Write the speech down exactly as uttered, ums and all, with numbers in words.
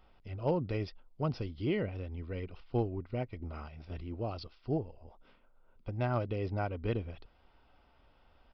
In old days, once a year at any rate, a fool would recognize that he was a fool. But nowadays, not a bit of it.